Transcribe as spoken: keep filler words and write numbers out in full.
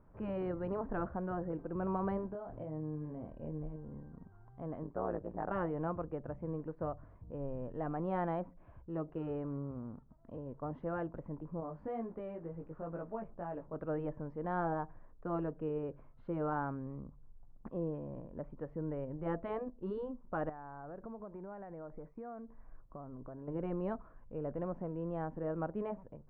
que venimos trabajando desde el primer momento en, en, el, en, en todo lo que es la radio, ¿no? Porque trasciende incluso eh, la mañana, es lo que eh, conlleva el presentismo docente, desde que fue propuesta, los cuatro días sancionada, todo lo que lleva eh, la situación de, de Aten, y para ver cómo continúa la negociación con, con el gremio, eh, la tenemos en línea Soledad Martínez, eh,